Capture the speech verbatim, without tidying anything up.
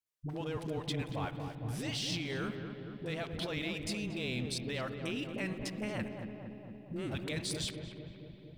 Well, they were fourteen and five. This year, they have played eighteen games. They are eight and ten mm. against the spread.